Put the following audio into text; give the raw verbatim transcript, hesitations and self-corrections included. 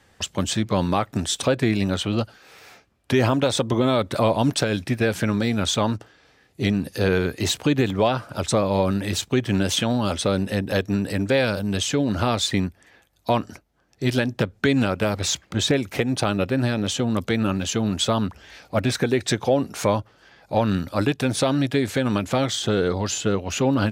principper om magtens tredeling osv., det er ham, der så begynder at omtale de der fænomener som en øh, esprit de loi, altså og en esprit de nation, altså en, en, at en, enhver nation har sin ånd. Et eller andet, der binder, der specielt kendetegner den her nation og binder nationen sammen, og det skal ligge til grund for ånden. Og lidt den samme idé finder man faktisk øh, hos øh, Rousseau, når han